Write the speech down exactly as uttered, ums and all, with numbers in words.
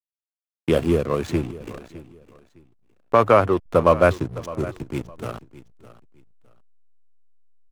ja hieroi silmiä. Pakahduttava väsymys pyrki pintaan.